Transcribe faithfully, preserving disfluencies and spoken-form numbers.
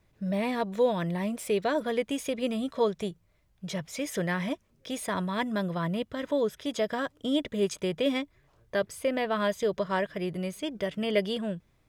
मैं अब वो ऑनलाइन सेवा गलती से भी नहीं खोलती, जब से सुना है कि सामान मंगवाने पर वो उसकी जगह ईंट भेज देते हैं, तब से मैं वहाँ से उपहार खरीदने से डरने लगी हूँ।